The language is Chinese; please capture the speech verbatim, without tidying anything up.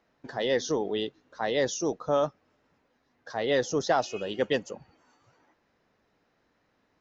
卡叶树为卡叶树科卡叶树下属的一个变种。